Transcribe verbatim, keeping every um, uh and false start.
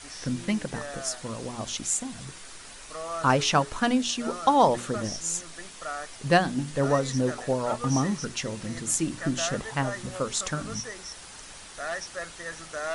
Then think about this for a while, she said. I shall punish you all for this. Then there was no quarrel among her children to see who should have the first turn.